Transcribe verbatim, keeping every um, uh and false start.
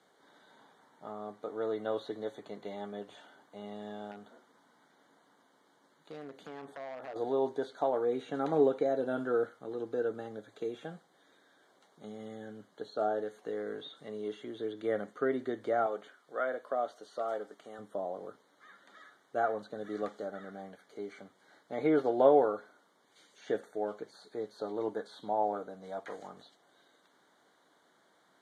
uh, but really no significant damage. And again, the cam follower has a little discoloration. I'm going to look at it under a little bit of magnification and decide if there's any issues. There's, again, a pretty good gouge right across the side of the cam follower. That one's going to be looked at under magnification. Now here's the lower shift fork. It's, it's a little bit smaller than the upper ones.